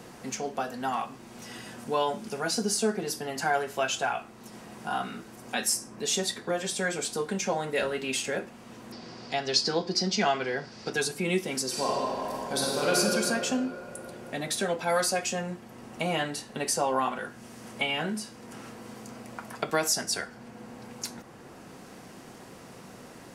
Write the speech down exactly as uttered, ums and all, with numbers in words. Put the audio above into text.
controlled by the knob. Well, the rest of the circuit has been entirely fleshed out. Um, it's, the shift registers are still controlling the L E D strip, and there's still a potentiometer, but there's a few new things as well. There's a photosensor section, an external power section, and an accelerometer, and a breath sensor.